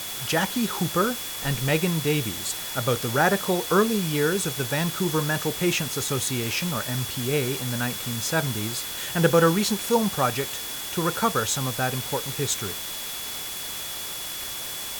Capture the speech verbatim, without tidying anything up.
Jackie Hooper and Megan Davies about the radical early years of the Vancouver Mental Patients Association, or M P A, in the nineteen seventies, and about a recent film project to recover some of that important history.